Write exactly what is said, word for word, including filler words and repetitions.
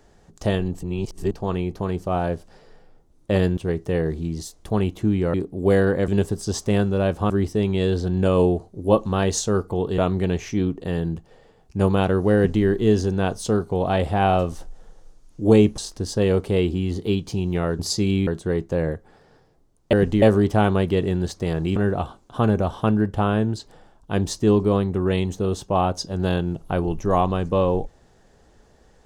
ten, twenty, twenty-five, and right there, he's twenty-two yards. Where even if it's a stand that I've hunted, everything is and know what my circle is, I'm going to shoot, and no matter where a deer is in that circle, I have weights to say, okay, he's eighteen yards, see yards right there. Every time I get in the stand, even hunted a hundred times, I'm still going to range those spots, and then I will draw my bow.